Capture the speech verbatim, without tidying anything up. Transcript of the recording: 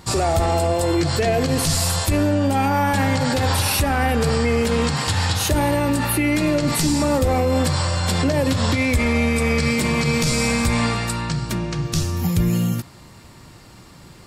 cloud, there is still light that shine on me. Shine until tomorrow, let it be.